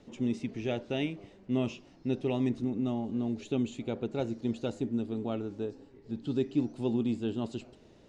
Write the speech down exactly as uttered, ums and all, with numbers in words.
Os municípios já têm, nós naturalmente não, não, não gostamos de ficar para trás e queremos estar sempre na vanguarda de, de tudo aquilo que valoriza as nossas